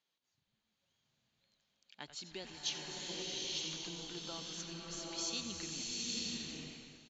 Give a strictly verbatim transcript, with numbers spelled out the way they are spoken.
а тебя для чего чтобы ты наблюдал за своими собеседниками